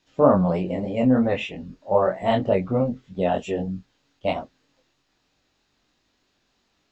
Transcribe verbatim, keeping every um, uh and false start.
firmly in the intermission or anti-Grundtvigian camp.